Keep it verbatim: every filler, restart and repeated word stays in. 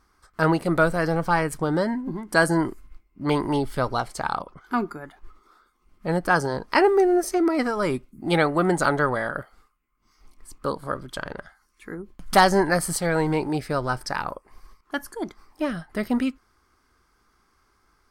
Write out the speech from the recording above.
and we can both identify as women, mm-hmm. doesn't make me feel left out. Oh, good. And it doesn't. And I mean, in the same way that, like, you know, women's underwear is built for a vagina. True. It doesn't necessarily make me feel left out. That's good. Yeah, there can be